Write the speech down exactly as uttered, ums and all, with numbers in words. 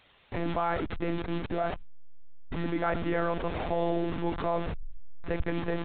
and by extension, the big idea of the whole will cause second